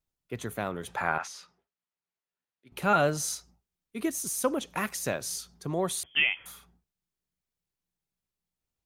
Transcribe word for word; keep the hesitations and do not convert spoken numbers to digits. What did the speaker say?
get your founder's pass because you get so much access to more stuff.